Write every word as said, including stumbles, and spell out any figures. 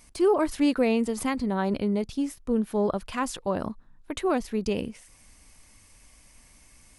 two or three grains of santonine in a teaspoonful of castor oil for two or three days.